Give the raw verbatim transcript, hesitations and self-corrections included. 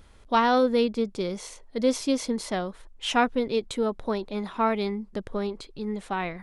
While they did this, Odysseus himself sharpened it to a point and hardened the point in the fire.